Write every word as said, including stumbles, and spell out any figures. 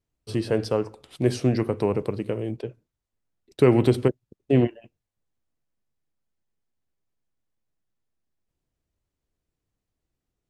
sì, senza al- nessun giocatore praticamente. Tu hai avuto esperienze simili?